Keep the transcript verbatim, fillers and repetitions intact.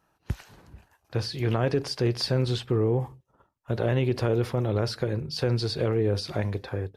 Das United States Census Bureau hat einige Teile von Alaska in Census Areas eingeteilt.